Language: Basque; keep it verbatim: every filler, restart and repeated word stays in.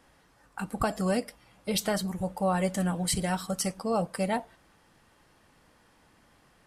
Abokatuek Estrasburgoko areto nagusira jotzeko aukera izango dute.